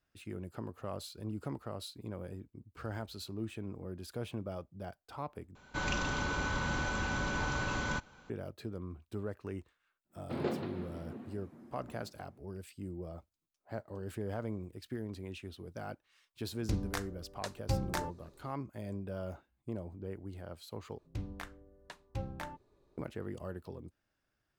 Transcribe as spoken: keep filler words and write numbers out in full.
you're going to come across, and you come across, you know, a, perhaps a solution or a discussion about that topic, it out to them directly uh, through uh, your podcast app, or if you uh, ha- or if you're having experiencing issues with that, just visit the very best podcast in the world dot com, and uh, you know, they we have social, pretty much every article and